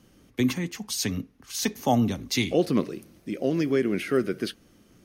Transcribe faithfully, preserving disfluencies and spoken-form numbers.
並且促成釋放人質。Ultimately, the only way to ensure that this